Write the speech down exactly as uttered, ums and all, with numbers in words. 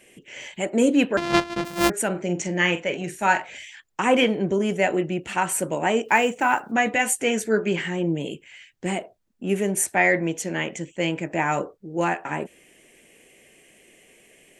And maybe you heard something tonight that you thought, I didn't believe that would be possible. I, I thought my best days were behind me, but you've inspired me tonight to think about what I